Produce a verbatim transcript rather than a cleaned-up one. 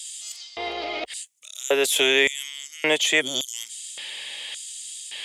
بعد تو دیگه مونه چی برام